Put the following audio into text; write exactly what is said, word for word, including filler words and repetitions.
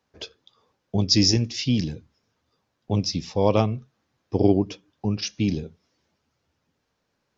Und sie sind viele, und sie fordern Brot und Spiele.